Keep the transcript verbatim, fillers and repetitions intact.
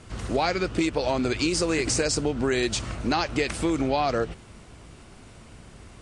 Why do the people on the easily accessible bridge not get food and water?